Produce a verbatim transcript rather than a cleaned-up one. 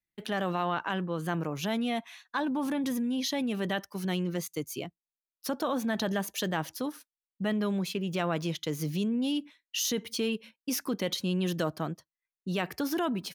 deklarowała albo zamrożenie, albo wręcz zmniejszenie wydatków na inwestycje. Co to oznacza dla sprzedawców? Będą musieli działać jeszcze zwinniej, szybciej i skuteczniej niż dotąd. Jak to zrobić